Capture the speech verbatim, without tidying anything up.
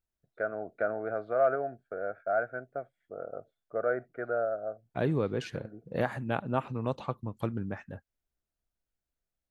كانوا كانوا بيهزروا عليهم في, في عارف انت في, في جرايد كده ايوه يا باشا، السيشن دي. احنا نحن نضحك من قلب المحنه.